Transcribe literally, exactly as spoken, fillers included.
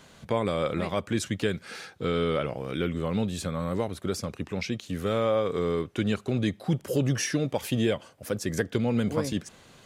On l'a, l'a oui. rappelé ce week-end. Euh, alors là, le gouvernement dit que ça n'a rien à voir parce que là, c'est un prix plancher qui va euh, tenir compte des coûts de production par filière. En fait, c'est exactement le même oui. principe.